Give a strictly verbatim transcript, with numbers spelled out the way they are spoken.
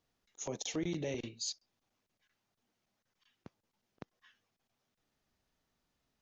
For three days.